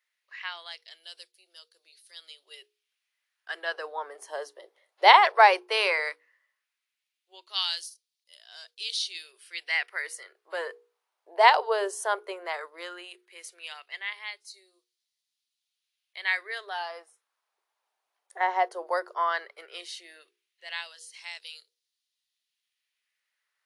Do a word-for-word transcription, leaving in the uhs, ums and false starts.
how, like, another female could be friendly with another woman's husband. That right there will cause an issue for that person. But that was something that really pissed me off. And I had to, and I realized I had to work on an issue that I was having